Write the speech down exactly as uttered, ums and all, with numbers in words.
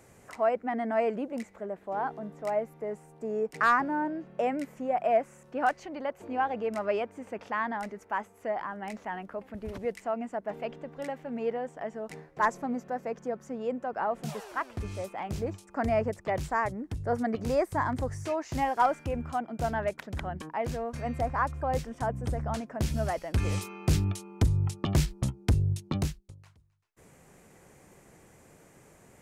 heute meine neue Lieblingsbrille vor, und zwar ist das die Anon M vier S. Die hat es schon die letzten Jahre gegeben, aber jetzt ist sie kleiner und jetzt passt sie an meinen kleinen Kopf, und ich würde sagen, es ist eine perfekte Brille für Mädels. Also Passform ist perfekt, ich habe sie jeden Tag auf, und das Praktische ist eigentlich, das kann ich euch jetzt gleich sagen, dass man die Gläser einfach so schnell rausgeben kann und dann auch wechseln kann. Also wenn es euch auch gefällt, dann schaut es euch an, ich kann es nur weiterempfehlen.